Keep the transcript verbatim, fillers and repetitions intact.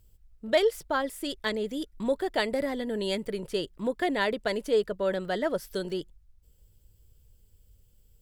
Bells palsy అనేది ముఖ కండరాలను నియంత్రించే ముఖ నాడి పనిచేయకపోవడం వల్ల వస్తుంది.